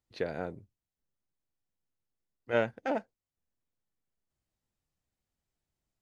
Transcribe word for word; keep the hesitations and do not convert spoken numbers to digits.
Já. É, é.